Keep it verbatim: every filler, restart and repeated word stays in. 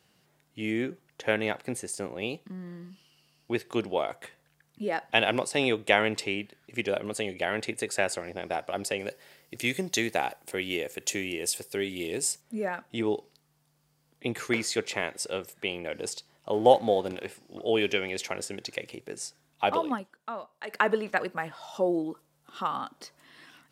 you turning up consistently mm. with good work. Yeah. And I'm not saying you're guaranteed, if you do that, I'm not saying you're guaranteed success or anything like that, but I'm saying that if you can do that for a year, for two years, for three years, yeah, you will increase your chance of being noticed a lot more than if all you're doing is trying to submit to gatekeepers. I believe. Oh my, oh, I, I believe that with my whole heart.